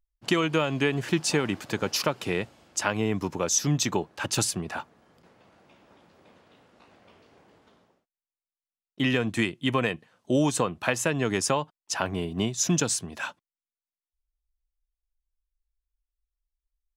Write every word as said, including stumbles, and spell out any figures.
육 개월도 안 된 휠체어 리프트가 추락해 장애인 부부가 숨지고 다쳤습니다. 일 년 뒤 이번엔 오 호선 발산역에서 장애인이 숨졌습니다.